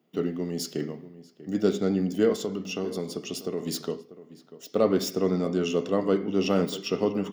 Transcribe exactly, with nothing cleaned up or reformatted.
Turingu miejskiego. Widać na nim dwie osoby przechodzące przez torowisko. Z prawej strony nadjeżdża tramwaj, uderzając w przechodniów,